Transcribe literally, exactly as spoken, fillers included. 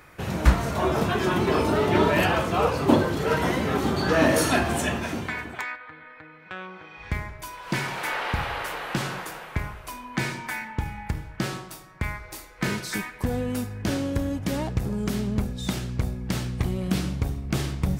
It's a great big atlas, and